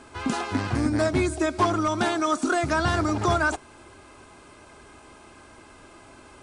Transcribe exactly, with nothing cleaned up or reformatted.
Debiste por lo menos regalarme un corazón.